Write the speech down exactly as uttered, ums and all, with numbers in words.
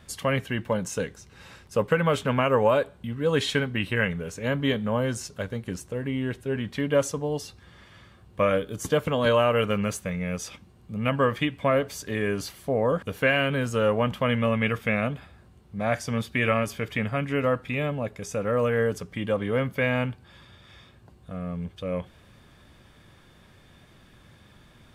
It's twenty-three point six. So pretty much no matter what, you really shouldn't be hearing this. Ambient noise, I think, is thirty or thirty-two decibels, but it's definitely louder than this thing is. The number of heat pipes is four. The fan is a one hundred twenty millimeter fan. Maximum speed on it is fifteen hundred R P M. Like I said earlier, it's a P W M fan. Um, so